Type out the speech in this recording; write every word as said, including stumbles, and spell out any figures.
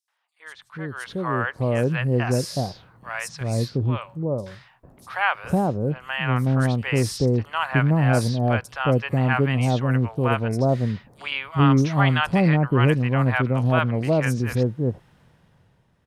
Here's Krieger's card. card. He has that he has S, that S, right? So right, he's slow. slow. Kravis, Kravis, the man on, the man first, on base, first base, did not have, did not an, have S, an S, but, um, but didn't, um, have, didn't any have sort any of sort of eleven. We um, try um, not to hit and run if we don't have an eleven, because if